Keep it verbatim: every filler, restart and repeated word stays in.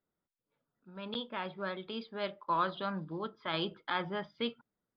Many casualties were caused on both sides as the Sikh